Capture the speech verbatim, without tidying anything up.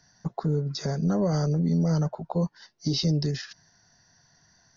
kuyobya n'abantu b'Imana kuko yihindura ishusho.